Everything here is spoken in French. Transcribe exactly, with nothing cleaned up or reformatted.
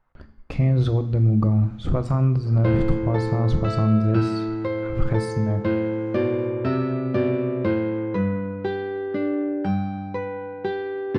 quinze route de Mougon, soixante-dix-neuf trois cent soixante-dix à Freycinet.